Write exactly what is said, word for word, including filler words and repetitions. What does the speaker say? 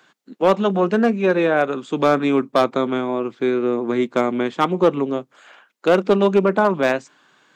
बहुत लोग बोलते हैं ना कि अरे यार सुबह नहीं उठ पाता मैं और फिर वही काम है शाम को कर लूंगा। कर तो लोगे बट आप वैस